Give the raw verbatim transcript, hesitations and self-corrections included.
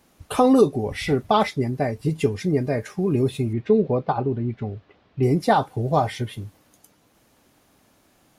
康乐果是八十年代及九十年代初流行于中国大陆的一种廉价膨化食品。